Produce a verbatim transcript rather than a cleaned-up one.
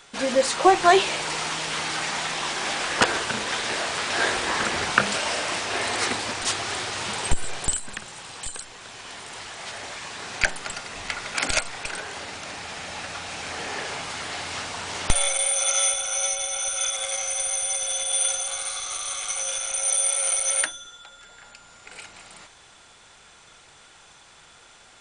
Do this quickly.